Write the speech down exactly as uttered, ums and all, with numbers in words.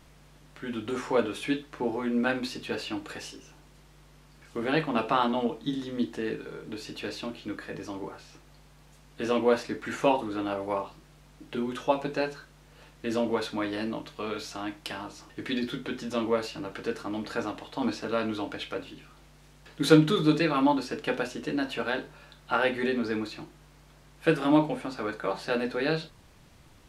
plus de deux fois de suite pour une même situation précise. Vous verrez qu'on n'a pas un nombre illimité de, de situations qui nous créent des angoisses. Les angoisses les plus fortes, vous en allez avoir deux ou trois peut-être. Les angoisses moyennes, entre cinq, quinze. Et puis des toutes petites angoisses, il y en a peut-être un nombre très important, mais celles-là ne nous empêchent pas de vivre. Nous sommes tous dotés vraiment de cette capacité naturelle à réguler nos émotions. Faites vraiment confiance à votre corps, c'est un nettoyage